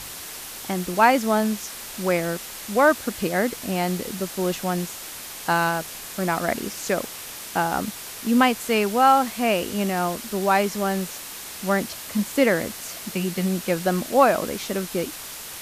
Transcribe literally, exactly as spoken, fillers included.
And the wise ones were were prepared, and the foolish ones uh, were not ready. So um, you might say, well, hey, you know, the wise ones weren't considerate. They didn't give them oil. They should have get,